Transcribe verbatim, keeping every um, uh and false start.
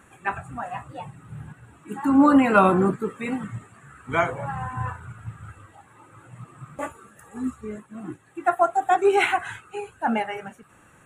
Dapat semua ya? Iya. Itu mau nih loh nutupin. Enggak. Kita foto tadi ya. Eh, kameranya masih